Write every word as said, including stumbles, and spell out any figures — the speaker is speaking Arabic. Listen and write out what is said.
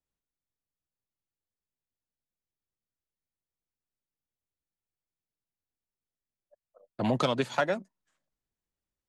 طب ممكن اضيف حاجه؟